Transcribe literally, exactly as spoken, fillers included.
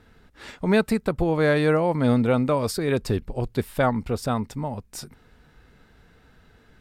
Om jag tittar på vad jag gör av med under en dag så är det typ åttiofem procent mat.